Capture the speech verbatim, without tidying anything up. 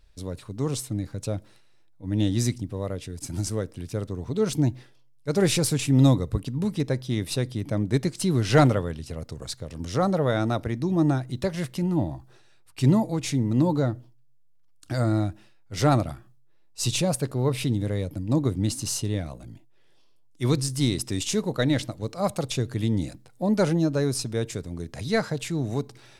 назвать художественной, хотя у меня язык не поворачивается называть литературу художественной, которой сейчас очень много. Покетбуки такие, всякие там детективы, жанровая литература, скажем. Жанровая, она придумана, и также в кино. В кино очень много э, жанра. Сейчас такого вообще невероятно много вместе с сериалами. И вот здесь, то есть человеку, конечно, вот автор человек или нет, он даже не отдает себе отчет. Он говорит, а я хочу вот